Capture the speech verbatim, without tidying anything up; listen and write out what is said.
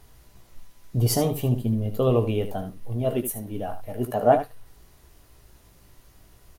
Design thinking metodologietan oinarritzen dira herritarrak